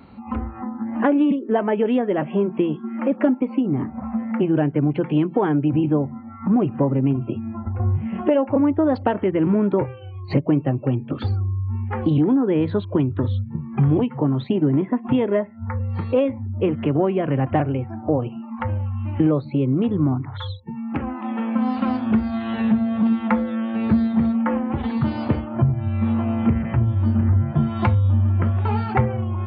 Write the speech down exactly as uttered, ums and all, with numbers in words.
Allí la mayoría de la gente es campesina y durante mucho tiempo han vivido muy pobremente. Pero como en todas partes del mundo, se cuentan cuentos. Y uno de esos cuentos, muy conocido en esas tierras, es el que voy a relatarles hoy: Los cien mil monos.